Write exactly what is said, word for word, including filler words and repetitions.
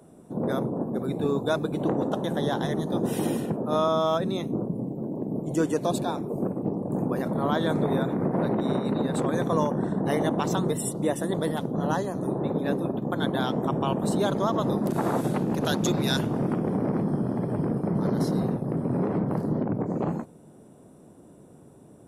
Gak, gak begitu gak begitu butek ya kayak airnya tuh. Uh, ini hijau-hijau toska. Banyak nelayan tuh ya lagi ini ya. Soalnya kalau airnya pasang biasanya banyak nelayan tuh. Di gila tuh depan ada kapal pesiar tuh apa tuh. Kita zoom ya. Mana sih?